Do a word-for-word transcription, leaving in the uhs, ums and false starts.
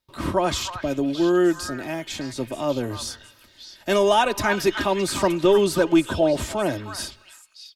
crushed by the words and actions of others. And a lot of times it comes from those that we call friends.